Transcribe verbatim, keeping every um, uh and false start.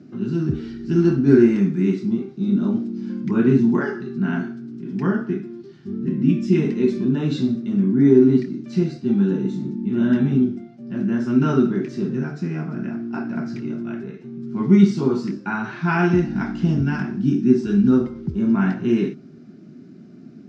It's a, it's a little bit of investment, you know, but it's worth it now. It's worth it. The detailed explanation and the realistic test stimulation, you know what I mean? That, that's another great tip. Did I tell you about that? I thought I tell you about that. For resources, I highly, I cannot get this enough in my head.